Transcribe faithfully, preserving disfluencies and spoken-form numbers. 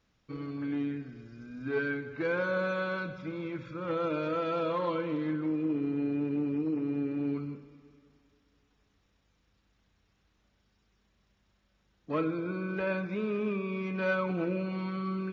لِلزَّكَاةِ فَاعِلُونَ وَالَّذِينَ هُمْ